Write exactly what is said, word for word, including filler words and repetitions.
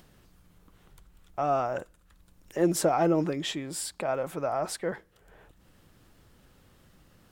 Uh, and so I don't think she's got it for the Oscar.